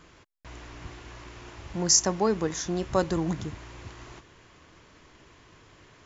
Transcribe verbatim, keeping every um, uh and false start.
мы с тобой больше не подруги